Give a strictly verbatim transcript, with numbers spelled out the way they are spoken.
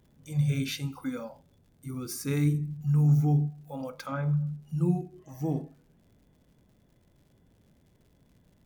In Haitian Creole, you will say nouveau. One more time, nouveau.